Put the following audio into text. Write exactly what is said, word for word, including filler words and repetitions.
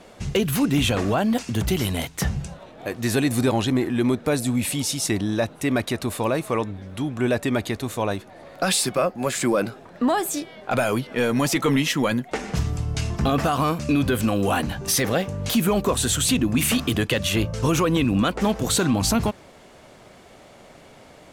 Êtes-vous déjà One de Telenet? euh, Désolé de vous déranger, mais le mot de passe du Wi-Fi ici, c'est latte macchiato for life ou alors double latte macchiato for life. Ah, je sais pas, moi je suis One. Moi aussi. Ah bah oui, euh, moi c'est comme lui, je suis One. Un par un, nous devenons One. C'est vrai? Qui veut encore se soucier de Wi-Fi et de quatre G? Rejoignez-nous maintenant pour seulement cinquante...